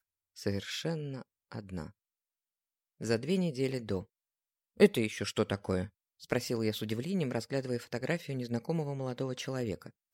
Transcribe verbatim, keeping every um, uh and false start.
Совершенно одна. За две недели до. «Это еще что такое?» — спросил я с удивлением, разглядывая фотографию незнакомого молодого человека.